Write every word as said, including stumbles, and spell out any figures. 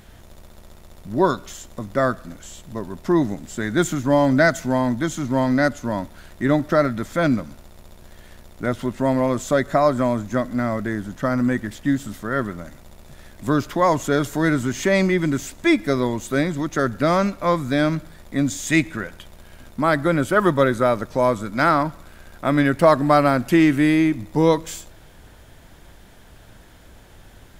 works of darkness, but reprove them. Say, this is wrong, that's wrong, this is wrong, that's wrong. You don't try to defend them. That's what's wrong with all this psychology and all this junk nowadays. They're trying to make excuses for everything. Verse twelve says, for it is a shame even to speak of those things which are done of them in secret. My goodness, everybody's out of the closet now. I mean, you're talking about it on T V, books,